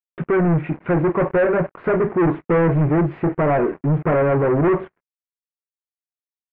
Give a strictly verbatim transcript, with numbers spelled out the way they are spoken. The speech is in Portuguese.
que permite fazer com a perna, sabe, com os pés, em vez de separar um paralelo ao outro,